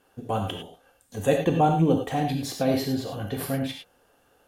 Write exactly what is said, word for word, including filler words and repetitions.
the bundle, the vector bundle of tangent spaces on a differential